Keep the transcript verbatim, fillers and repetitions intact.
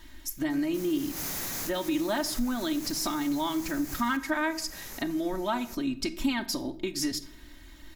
than they need. They'll be less willing to sign long-term contracts and more likely to cancel existing